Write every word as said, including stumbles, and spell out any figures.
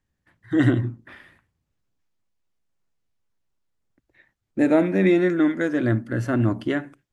¿De dónde viene el nombre de la empresa Nokia?